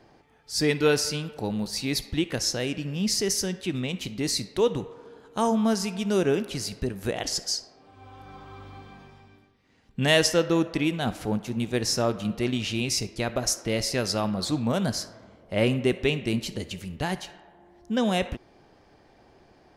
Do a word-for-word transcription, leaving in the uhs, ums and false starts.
Sendo assim, como se explica saírem incessantemente desse todo almas ignorantes e perversas? Nesta doutrina, a fonte universal de inteligência que abastece as almas humanas é independente da divindade. Não é